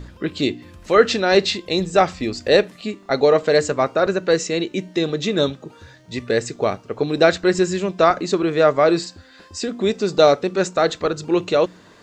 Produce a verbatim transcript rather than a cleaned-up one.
Porque Fortnite em desafios. Epic agora oferece avatares da P S N e tema dinâmico de P S quatro. A comunidade precisa se juntar e sobreviver a vários circuitos da tempestade para desbloquear